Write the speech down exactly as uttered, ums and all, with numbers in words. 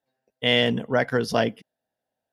in records like